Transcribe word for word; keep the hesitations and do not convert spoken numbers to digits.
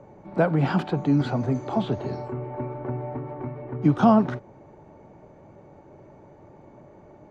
that we have to do something positive. You can't